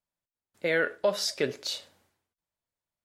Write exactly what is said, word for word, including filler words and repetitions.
Er oscailt.